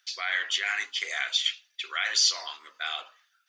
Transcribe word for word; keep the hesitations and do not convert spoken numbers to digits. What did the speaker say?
inspired Johnny Cash to write a song about